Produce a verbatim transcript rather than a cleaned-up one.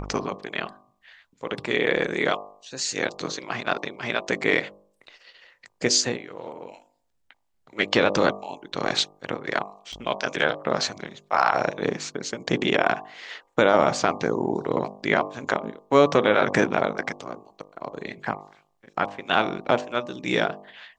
tu opinión. Porque, digamos, es cierto, si imagínate, imagínate que, qué sé yo, me quiera todo el mundo y todo eso, pero digamos, no tendría la aprobación de mis padres, se sentiría, fuera bastante duro, digamos, en cambio, puedo tolerar que la verdad que todo el mundo me odie, en cambio, al final, al final del día.